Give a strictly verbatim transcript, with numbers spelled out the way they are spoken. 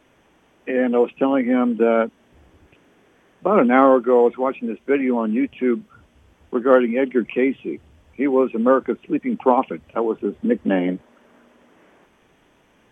and I was telling him that about an hour ago I was watching this video on YouTube regarding Edgar Cayce. He was America's Sleeping Prophet. That was his nickname.